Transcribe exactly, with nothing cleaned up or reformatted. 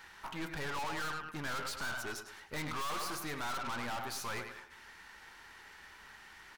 After you've paid all your, you know, expenses, and gross is the amount of money, obviously,